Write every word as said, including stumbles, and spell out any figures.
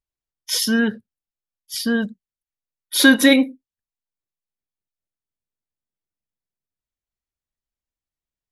吃吃吃惊。